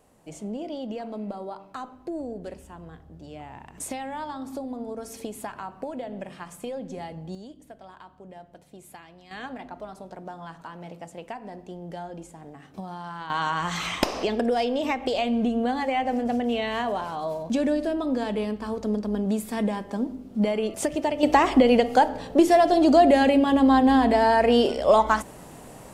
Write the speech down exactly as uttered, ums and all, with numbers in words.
sendiri, dia membawa Apu bersama dia. Sarah langsung mengurus visa Apu dan berhasil. Jadi setelah Apu dapat visanya, mereka pun langsung terbanglah ke Amerika Serikat dan tinggal di sana. Wah, yang kedua ini happy ending banget ya teman-teman ya. Wow, jodoh itu emang gak ada yang tahu teman-teman. Bisa datang dari sekitar kita, dari dekat, bisa datang juga dari mana-mana, dari lokasi